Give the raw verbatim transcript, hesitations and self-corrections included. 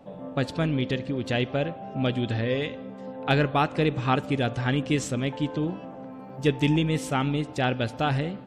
पचपन मीटर की ऊंचाई पर मौजूद है। अगर बात करें भारत की राजधानी के समय की तो जब दिल्ली में शाम में चार बजता है